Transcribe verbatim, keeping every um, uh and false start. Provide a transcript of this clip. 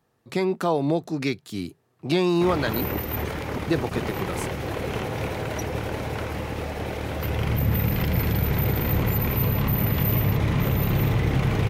喧嘩を目撃、原因は何でボケてください。